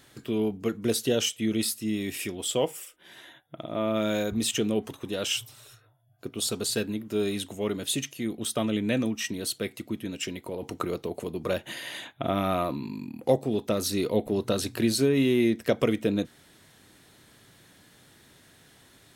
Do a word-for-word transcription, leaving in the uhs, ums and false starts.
като блестящ юрист и философ. А, мисля, че е много подходящ като събеседник да изговориме всички останали ненаучни аспекти, които иначе Никола покрива толкова добре а, около, тази, около тази криза и така първите не...